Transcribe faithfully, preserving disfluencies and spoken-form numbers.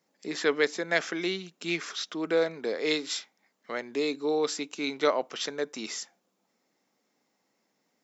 It's a give student the edge when they go seeking job opportunities.